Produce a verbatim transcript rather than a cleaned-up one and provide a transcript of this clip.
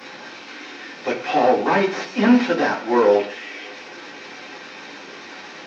But Paul writes into that world